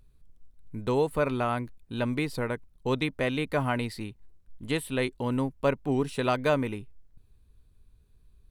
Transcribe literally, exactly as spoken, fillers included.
ਦੋ ਫਰਲਾਂਗ ਲੰਬੀ ਸੜਕ ਉਹਦੀ ਪਹਿਲੀ ਕਹਾਣੀ ਸੀ, ਜਿਸ ਲਈ ਉਹਨੂੰ ਭਰਪੂਰ ਸ਼ਲਾਘਾ ਮਿਲੀ.